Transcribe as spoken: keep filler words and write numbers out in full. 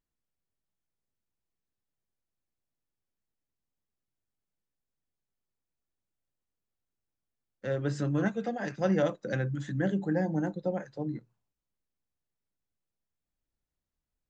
آه، بس موناكو طبعا ايطاليا اكتر، انا في دماغي كلها موناكو طبعا ايطاليا.